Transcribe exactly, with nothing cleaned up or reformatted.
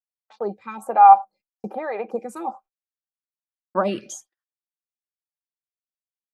actually pass it off to Carrie to kick us off. Right.